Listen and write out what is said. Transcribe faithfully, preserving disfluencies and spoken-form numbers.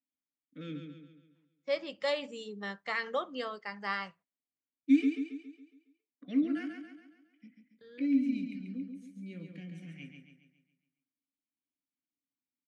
Ừm. Thế thì cây gì mà càng đốt nhiều thì càng dài? Ý! Có luôn á? Ừm. Cây gì càng đốt nhiều càng dài?